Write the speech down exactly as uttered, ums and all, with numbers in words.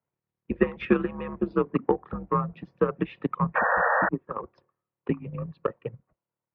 Eventually, members of the Auckland branch established the controversy without the union's backing.